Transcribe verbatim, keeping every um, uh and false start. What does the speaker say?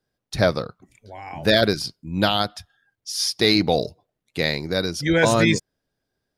tether. Wow. That is not stable, gang. That is U S D